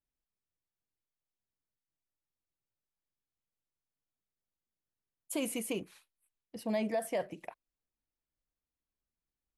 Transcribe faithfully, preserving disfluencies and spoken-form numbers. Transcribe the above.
Sí, sí, sí, es una isla asiática.